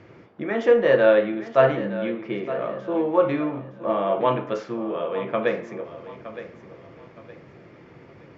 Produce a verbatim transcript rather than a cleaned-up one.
You mentioned that uh, you studied in the U K. Uh, so what do you uh, want to pursue uh, when you come back in Singapore?